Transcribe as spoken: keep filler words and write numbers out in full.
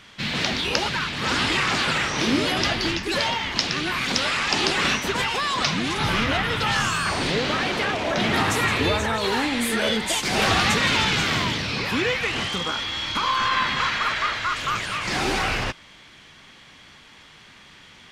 我が王になる力プレゼントだ。